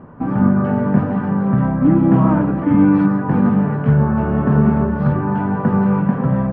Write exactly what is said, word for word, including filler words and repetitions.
You are the peace.